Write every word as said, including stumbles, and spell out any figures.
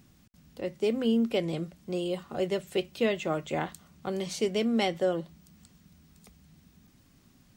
Doedd ddim un gennym ni oedd y ffitio Georgia, ond nes i ddim meddwl.